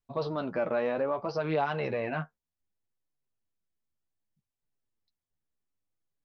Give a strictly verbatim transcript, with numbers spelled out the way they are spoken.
वापस मन कर रहा है यार, ये वापस अभी आ नहीं रहे ना।